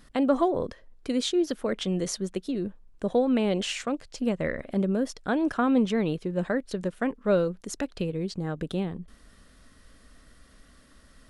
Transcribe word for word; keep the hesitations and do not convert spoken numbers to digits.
And behold, to the shoes of fortune this was the cue. The whole man shrunk together, and a most uncommon journey through the hearts of the front row of the spectators now began.